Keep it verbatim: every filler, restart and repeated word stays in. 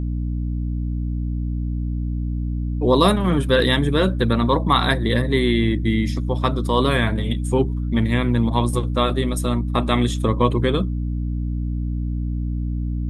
والله انا مش ب... يعني مش برتب، انا بروح مع اهلي. اهلي بيشوفوا حد طالع يعني فوق من هنا من المحافظه بتاعتي، مثلا حد عامل اشتراكات وكده.